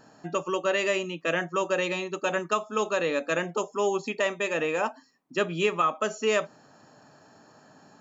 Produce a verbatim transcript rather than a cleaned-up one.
तो फ्लो करेगा ही नहीं, करंट फ्लो करेगा ही नहीं, तो करंट कब फ्लो करेगा? करंट तो फ्लो उसी टाइम पे करेगा जब ये वापस से